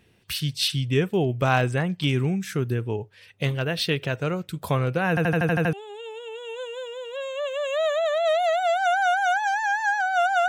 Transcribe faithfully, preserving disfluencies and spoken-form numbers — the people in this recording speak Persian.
پیچیده و بعضن گرون شده و انقدر شرکت ها رو تو کانادا از